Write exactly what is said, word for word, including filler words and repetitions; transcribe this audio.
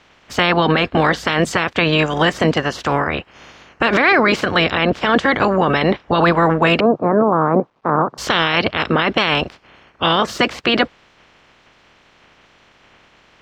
say will make more sense after you've listened to the story. But very recently, I encountered a woman while we were waiting in line outside at my bank, all six feet apart.